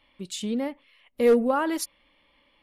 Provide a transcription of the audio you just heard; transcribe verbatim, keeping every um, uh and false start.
vicine è uguale